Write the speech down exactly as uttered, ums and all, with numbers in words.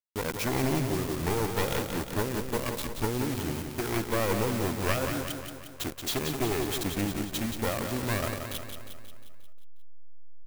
Now, Johnny was a mailbag with twenty proxytonies and carried by a number of riders. Took ten days to do the two thousand miles.